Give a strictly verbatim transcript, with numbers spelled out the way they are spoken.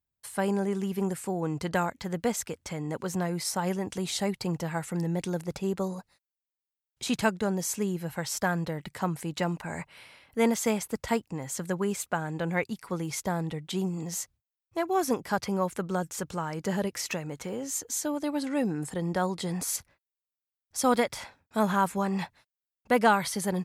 finally leaving the phone to dart to the biscuit tin that was now silently shouting to her from the middle of the table. She tugged on the sleeve of her standard, comfy jumper, then assessed the tightness of the waistband on her equally standard jeans. It wasn't cutting off the blood supply to her extremities, so there was room for indulgence. Sod it, I'll have one. Big arse is an